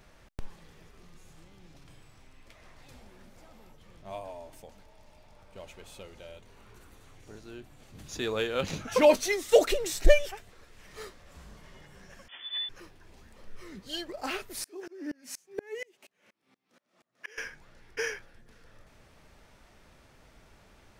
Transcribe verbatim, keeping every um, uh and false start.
Oh, fuck. Josh, we're so dead. Where is he? See you later. Josh, you fucking snake! You absolute snake!